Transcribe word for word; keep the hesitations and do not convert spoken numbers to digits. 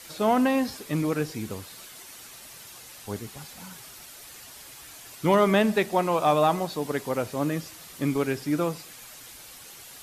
corazones endurecidos. Puede pasar. Normalmente cuando hablamos sobre corazones endurecidos,